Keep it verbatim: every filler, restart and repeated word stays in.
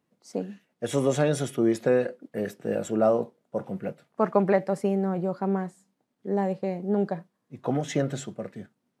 Sí. ¿Esos dos años estuviste este, a su lado por completo? Por completo, sí, no, yo jamás la dejé, nunca. ¿Y cómo sientes su partida?